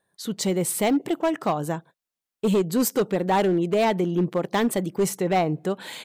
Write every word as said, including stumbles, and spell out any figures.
Succede sempre qualcosa. E giusto per dare un'idea dell'importanza di questo evento,